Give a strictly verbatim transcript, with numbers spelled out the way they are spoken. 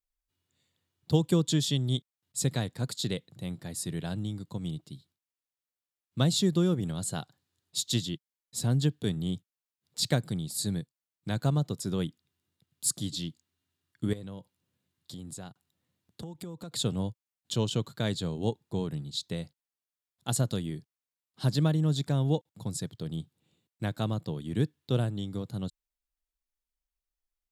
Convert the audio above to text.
東京を中心に世界各地で展開するランニングコミュニティ。毎週土曜日の朝しちじさんじゅっぷんに近くに住む仲間と集い、築地、上野、銀座、東京各所の朝食会場をゴールにして、朝という始まりの時間をコンセプトに仲間とゆるっとランニングを楽しむ